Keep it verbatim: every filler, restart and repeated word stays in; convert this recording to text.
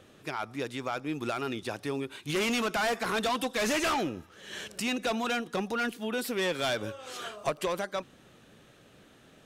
क्या आप भी अजीब आदमी बुलाना नहीं चाहते होंगे, यही नहीं बताया कहाँ जाऊं तो कैसे जाऊं। तीन कंपोनेंट कंपोनेंट्स पूरे से वे गायब है। और चौथा कम